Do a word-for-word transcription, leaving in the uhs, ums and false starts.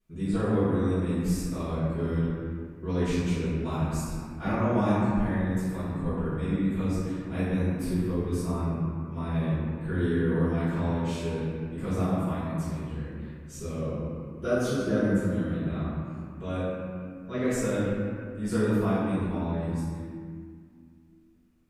These are what really makes a good relationship last. I don't know why I'm comparing it to fucking corporate. Maybe because I've been too focused on my career or my college shit because I'm a finance major. So that's just getting to me right now. But like I said, these are the five main qualities.